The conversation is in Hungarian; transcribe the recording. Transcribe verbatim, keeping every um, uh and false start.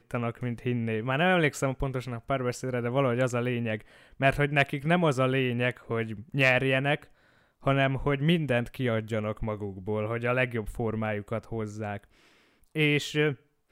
mint hinné. Már nem emlékszem pontosan a párbeszédre, de valahogy az a lényeg. Mert hogy nekik nem az a lényeg, hogy nyerjenek, hanem hogy mindent kiadjanak magukból, hogy a legjobb formájukat hozzák. És